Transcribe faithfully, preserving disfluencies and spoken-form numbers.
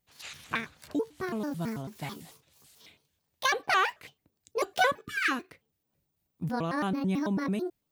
A upaloval ten. Kampák! No Kampák! Volá na něho maminka.